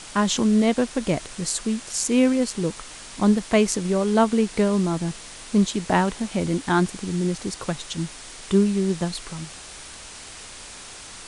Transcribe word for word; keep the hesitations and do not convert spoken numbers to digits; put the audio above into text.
I shall never forget the sweet, serious look on the face of your lovely girl mother when she bowed her head in answer to the minister's question, "Do you thus promise?"